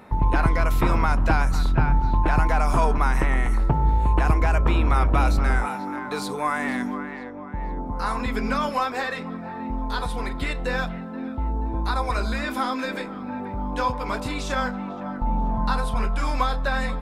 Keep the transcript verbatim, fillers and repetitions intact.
Y'all don't gotta feel my thoughts. Y'all don't gotta hold my hand. Y'all don't gotta be my boss now. This is who I am. I don't even know where I'm headed. I just wanna get there. I don't wanna live how I'm living. Dope in my t-shirt. I just wanna do my thing.